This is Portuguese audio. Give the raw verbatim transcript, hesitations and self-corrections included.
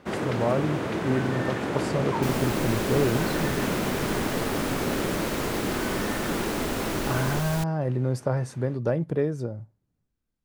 Trabalho e ele não está te passando aquilo que ele prometeu, é isso? Ah, ele não está recebendo da empresa.